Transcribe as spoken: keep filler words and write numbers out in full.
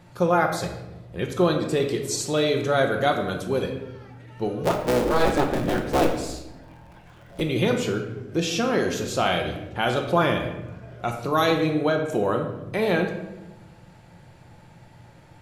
collapsing, and it's going to take its slave driver governments with it. But what will rise up in their place? In New Hampshire, the Shire Society has a plan, a thriving web forum, and